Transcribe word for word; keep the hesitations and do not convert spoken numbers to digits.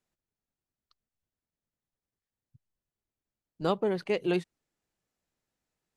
No, pero es que lo hizo